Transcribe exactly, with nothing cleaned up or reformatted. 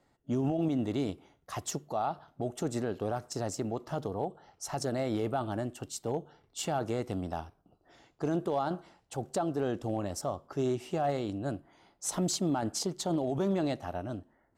유목민들이 가축과 목초지를 노략질하지 못하도록 사전에 예방하는 조치도 취하게 됩니다. 그는 또한 족장들을 동원해서 그의 휘하에 있는 삼십만 칠천오백 명에 달하는